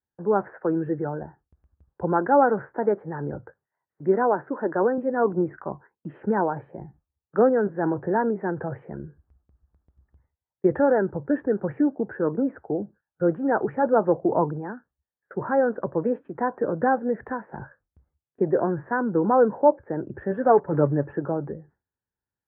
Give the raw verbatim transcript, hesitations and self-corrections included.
była w swoim żywiole. Pomagała rozstawiać namiot, zbierała suche gałęzie na ognisko i śmiała się, goniąc za motylami z Antosiem. Wieczorem po pysznym posiłku przy ognisku rodzina usiadła wokół ognia, słuchając opowieści taty o dawnych czasach, kiedy on sam był małym chłopcem i przeżywał podobne przygody.